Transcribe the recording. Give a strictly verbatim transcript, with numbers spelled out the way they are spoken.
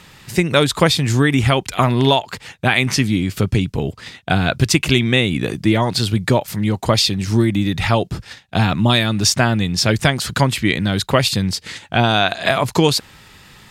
I think those questions really helped unlock that interview for people, uh, particularly me. The, the answers we got from your questions really did help uh, my understanding. So thanks for contributing those questions. Uh, of course,